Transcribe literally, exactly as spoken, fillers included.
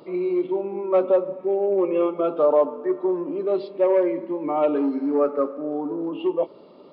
ثم تذكروا نعمة ربكم إذا استويتم عليه وتقولوا سبحان